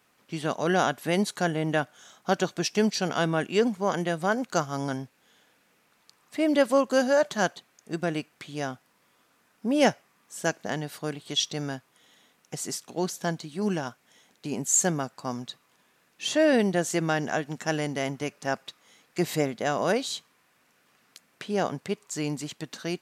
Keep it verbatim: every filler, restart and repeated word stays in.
Dieser olle Adventskalender hat doch bestimmt schon einmal irgendwo an der Wand gehangen. Wem der wohl gehört hat, überlegt Pia. Mir, sagt eine fröhliche Stimme. Es ist Großtante Jula, die ins Zimmer kommt. Schön, dass ihr meinen alten Kalender entdeckt habt. Gefällt er euch? Pia und Pitt sehen sich betreten